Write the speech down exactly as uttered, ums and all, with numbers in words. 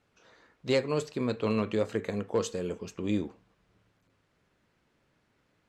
Διαγνώστηκε με το νοτιοαφρικανικό στέλεχος του ιού.